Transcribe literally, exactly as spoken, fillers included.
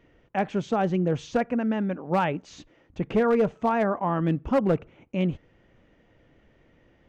exercising their Second Amendment rights to carry a firearm in public, and